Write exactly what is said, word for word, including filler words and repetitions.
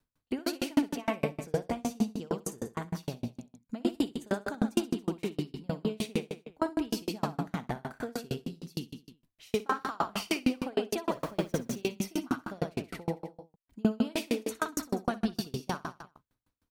留学生的家人则担心游子安全，媒体则更进一步质疑纽约市关闭学校门槛的科学依据。十八号，市议会教委会总监崔马克指出，纽约市仓促关闭学校，